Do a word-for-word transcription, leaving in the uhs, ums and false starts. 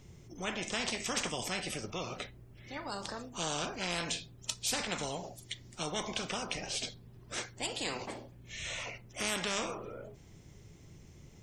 Wendy, thank you. First of all, thank you for the book. You're welcome. Uh, and second of all, uh, welcome to the podcast. Thank you. And uh,